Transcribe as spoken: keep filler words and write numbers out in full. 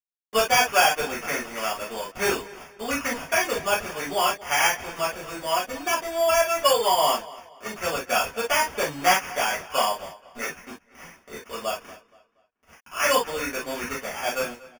But that's rapidly changing around the globe, too. But we can spend as much as we want, tax as much as we want, and nothing will ever go wrong until it does. But that's the next guy's problem. It's, it's lucky. I don't believe that when we get to heaven,